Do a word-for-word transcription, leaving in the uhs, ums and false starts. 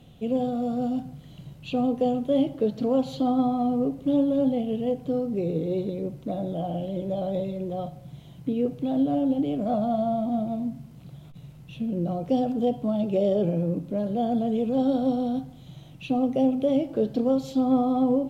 J'en gardais que trois cents, oupla les retogués, oupla la la oupla la la. Je n'en gardais point guère, oupla la la. J'en gardais que trois cents,